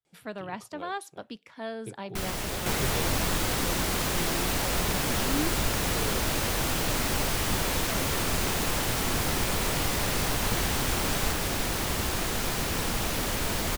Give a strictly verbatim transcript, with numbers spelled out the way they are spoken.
for the rest of us, but because I B S is